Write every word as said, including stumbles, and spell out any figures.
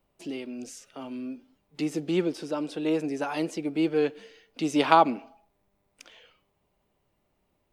Lebens, ähm, diese Bibel zusammen zu lesen, diese einzige Bibel, die sie haben.